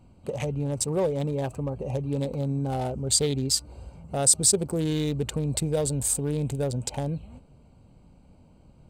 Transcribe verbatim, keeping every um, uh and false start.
head units, or really any aftermarket head unit in uh, Mercedes, uh, specifically between two thousand three and two thousand ten.